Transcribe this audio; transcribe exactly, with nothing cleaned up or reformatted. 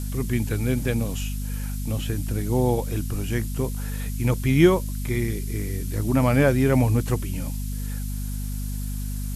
El propio intendente nos, nos entregó el proyecto y nos pidió que eh, de alguna manera diéramos nuestra opinión.